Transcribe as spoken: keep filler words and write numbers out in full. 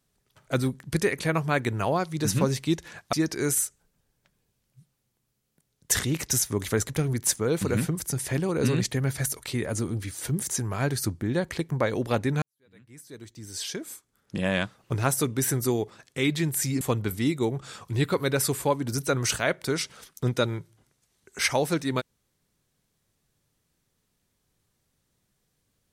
Also bitte erklär noch mal genauer, wie das mhm. vor sich geht. Passiert ist, trägt es wirklich, weil es gibt doch irgendwie zwölf mhm. oder fünfzehn Fälle oder so mhm. und ich stelle mir fest, okay, also irgendwie fünfzehn Mal durch so Bilder klicken bei Obra Dinn, da gehst du ja durch dieses Schiff. Ja, ja. Und hast so ein bisschen so Agency von Bewegung und hier kommt mir das so vor, wie du sitzt an einem Schreibtisch und dann schaufelt jemand